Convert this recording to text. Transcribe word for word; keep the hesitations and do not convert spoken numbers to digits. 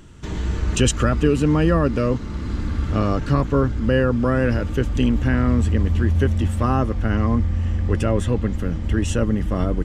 Just crap that was in my yard though. Uh, copper bear bright, I had fifteen pounds. It gave me three fifty-five a pound, which I was hoping for three seventy-five.